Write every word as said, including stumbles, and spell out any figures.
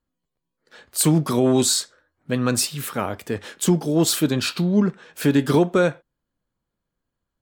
Zu groß, wenn man sie fragte, zu groß für den Stuhl, für die Gruppe.